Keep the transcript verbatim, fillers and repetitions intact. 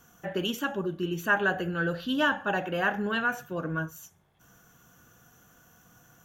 caracteriza por utilizar la tecnología para crear nuevas formas.